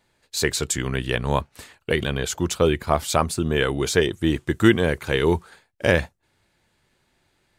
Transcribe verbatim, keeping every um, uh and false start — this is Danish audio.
seksogtyvende januar. Reglerne skulle træde i kraft samtidig med, at U S A vil begynde at kræve, at